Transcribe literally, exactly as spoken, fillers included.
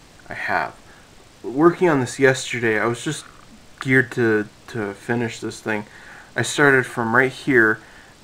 I have. Working on this yesterday, I was just geared to, to finish this thing. I started from right here,